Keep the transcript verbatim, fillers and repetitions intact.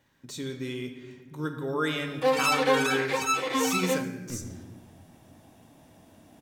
to the Gregorian calendar seasons.